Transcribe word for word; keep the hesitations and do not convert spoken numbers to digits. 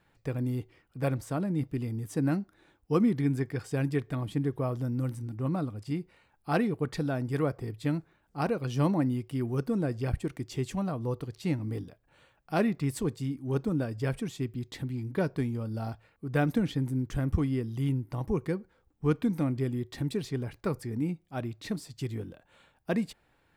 Tagani Dharamsala ni pili nitsenang Wami Drinzik Sanjir Tang Shindri Kwavlan Norzin Romalagaji Ari Gotela Njirwa Tepjang Ari Jomani ki Wadunla Japchur ki Chechonla Lotog Ching Mil Ari Titsoji Wadunla Japchur Shepi Chambi Gatun Yola Udamtun Shenzin Trampo Ye Lin Tampurkab Wadun Tang Deli Chamchir Shilar Tagzini Ari Chams Jiriola Ari